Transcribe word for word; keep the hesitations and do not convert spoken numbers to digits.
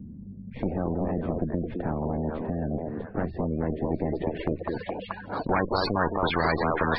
She held the edge of the beach towel in its hand, pressing the edges against her cheeks. White smoke was rising from the